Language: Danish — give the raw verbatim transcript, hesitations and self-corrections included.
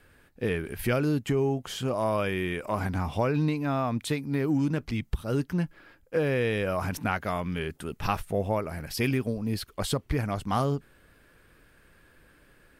øh, fjollede jokes, og, øh, og han har holdninger om tingene, uden at blive prædikende. Øh, og han snakker om øh, du ved, parforhold, og han er selvironisk, og så bliver han også meget